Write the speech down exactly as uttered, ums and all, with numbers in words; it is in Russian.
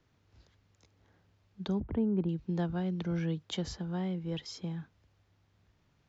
добрый гриб давай дружить часовая версия